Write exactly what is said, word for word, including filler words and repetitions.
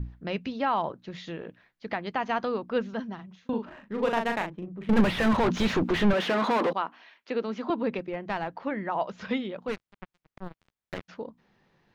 没必要就是就感觉大家都有各自的难处，如果大家感情不是那么深厚，基础不是那么深厚的话，这个东西会不会给别人带来困扰，所以也会嗯没错。